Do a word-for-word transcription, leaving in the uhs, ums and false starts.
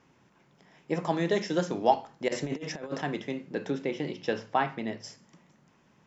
If a commuter chooses to walk the estimated travel time between the two stations is just five minutes